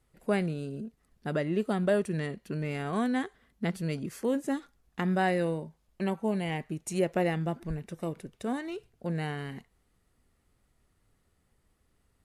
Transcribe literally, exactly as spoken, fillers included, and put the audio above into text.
kuwa ni mabadiliko ambayo tumeyaona na tumejifunza, ambayo unakuwa unayapitia pale ambapo unatoka utotoni, una